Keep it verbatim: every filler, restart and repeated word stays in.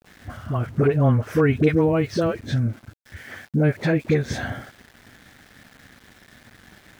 I've put it on the free giveaway sites and no takers.